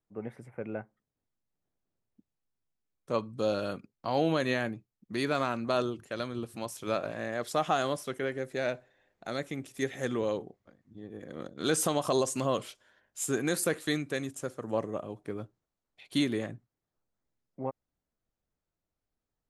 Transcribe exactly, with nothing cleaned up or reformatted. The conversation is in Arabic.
برضه نفسي اسافر لها. طب آه، عموما يعني بعيدا عن بقى الكلام اللي في مصر، لا يعني بصراحة يا مصر كده كده فيها أماكن كتير حلوة و... يعني لسه ما خلصناهاش. بس نفسك فين تاني تسافر بره أو كده؟ احكيلي يعني.